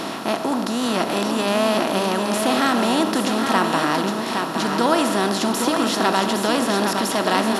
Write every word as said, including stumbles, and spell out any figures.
É, o guia, ele é, é o encerramento de um trabalho de dois anos, de um ciclo de trabalho de dois anos que o Sebrae